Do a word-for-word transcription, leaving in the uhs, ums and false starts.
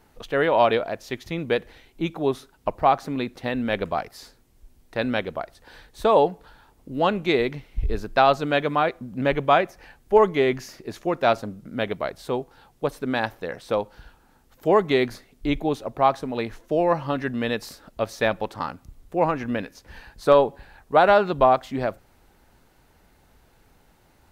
stereo audio at sixteen bit equals approximately ten megabytes. ten megabytes. So one gig is one thousand megabytes. four gigs is four thousand megabytes. So what's the math there? So four gigs equals approximately four hundred minutes of sample time. four hundred minutes. So right out of the box, you have